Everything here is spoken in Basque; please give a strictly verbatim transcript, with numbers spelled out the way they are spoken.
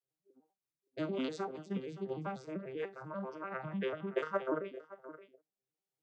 Egun ezagutzen ditugun baserri eta hamabost gara mendean jatorri.